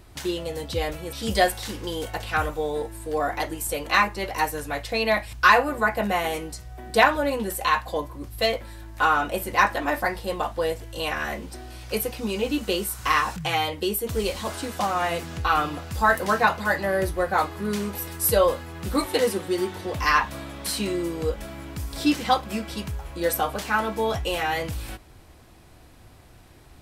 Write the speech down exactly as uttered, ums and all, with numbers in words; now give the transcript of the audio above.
being in the gym. He, he does keep me accountable for at least staying active, as is my trainer. I would recommend downloading this app called GroupFit. Um, it's an app that my friend came up with, and it's a community-based app, and basically it helps you find um, part workout partners, workout groups. So GroupFit is a really cool app to keep help you keep yourself accountable, and